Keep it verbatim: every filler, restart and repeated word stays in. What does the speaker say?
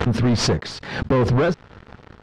three six. Both res